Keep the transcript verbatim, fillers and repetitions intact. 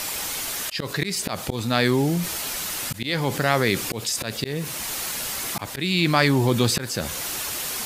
čo Krista poznajú v jeho pravej podstate a prijímajú ho do srdca.